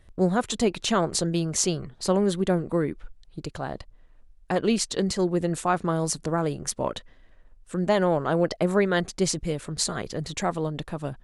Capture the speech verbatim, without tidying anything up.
"We'll have to take a chance on being seen, so long as we don't group," he declared. "At least until within five miles of the rallying spot. From then on, I want every man to disappear from sight and to travel undercover.